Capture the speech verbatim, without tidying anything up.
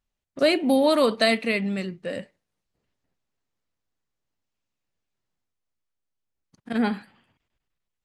वही बोर होता है ट्रेडमिल पे। हाँ।